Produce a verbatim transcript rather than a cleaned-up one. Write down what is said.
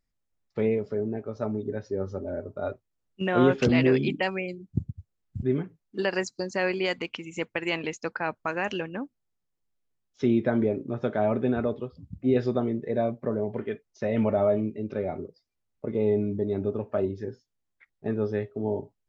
Fue, fue una cosa muy graciosa, la verdad. Oye, No, fue claro, y muy... también Dime. la responsabilidad de que si se perdían les tocaba pagarlo, ¿no? Sí, también nos tocaba ordenar otros y eso también era un problema porque se demoraba en entregarlos, porque en- venían de otros países. Entonces, como